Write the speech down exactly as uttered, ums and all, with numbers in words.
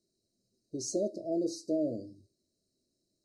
He sat on a stone.